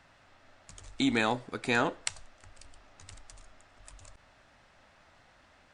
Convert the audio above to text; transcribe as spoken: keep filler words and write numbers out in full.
email account.